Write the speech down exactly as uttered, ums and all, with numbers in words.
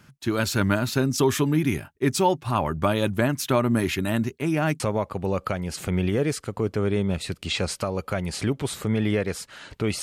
to S M S and social media. It's all powered by advanced automation and A I. Собака была Canis familiaris какое-то время, все-таки сейчас стала Canis lupus familiaris, то есть